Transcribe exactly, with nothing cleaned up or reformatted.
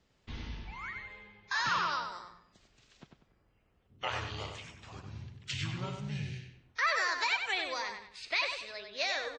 I love you, Puddin'. Do you love me? I love everyone, especially you.